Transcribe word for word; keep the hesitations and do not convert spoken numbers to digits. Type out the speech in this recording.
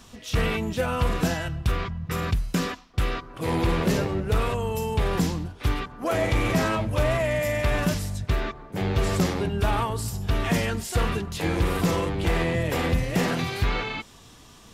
Change on that. Hold it alone. Way out west. Something lost and something to forget.